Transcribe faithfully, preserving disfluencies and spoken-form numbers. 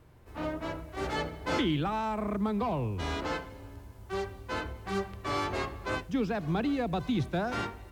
Pilar Mangol. Josep Maria Batista